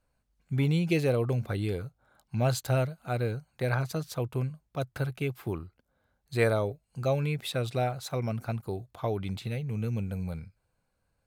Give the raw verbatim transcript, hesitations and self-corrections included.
बिनि गेजेराव दंफायो मझधार आरो देरहासाद सावथुन पत्थर के फूल, जेराव गावनि फिसाज्ला सलमान खानखौ फाव दिन्थिनाय नुनो मोनदोंमोन।